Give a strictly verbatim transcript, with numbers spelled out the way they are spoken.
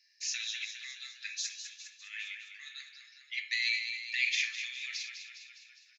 selling a product and so buying a product, eBay takes your dollars